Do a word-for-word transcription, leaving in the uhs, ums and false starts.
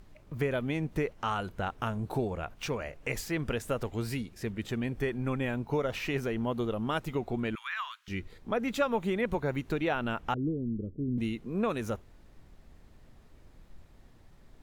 veramente alta ancora, cioè è sempre stato così, semplicemente non è ancora scesa in modo drammatico come lo è oggi, ma diciamo che in epoca vittoriana a Londra, quindi non esattamente